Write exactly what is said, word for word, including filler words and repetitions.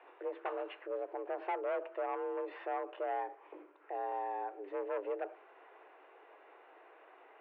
principalmente que usa compensador, que tem uma munição que é, é desenvolvida